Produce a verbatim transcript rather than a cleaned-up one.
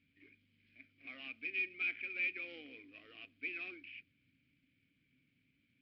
or I've been in Macaleod, or I've been on